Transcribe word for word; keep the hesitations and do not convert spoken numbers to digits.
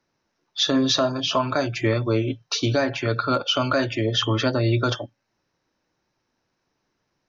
深山双盖蕨为蹄盖蕨科双盖蕨属下的一个种。